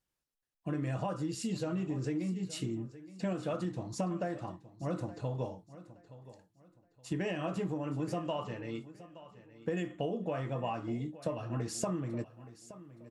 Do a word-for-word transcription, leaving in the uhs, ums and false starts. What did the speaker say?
我哋咪開始思想呢段聖經之前，請我再一次同心低頭，我哋同禱告。慈悲人我天父，我哋滿心多謝你，俾你寶貴嘅話語作為我哋生命嘅。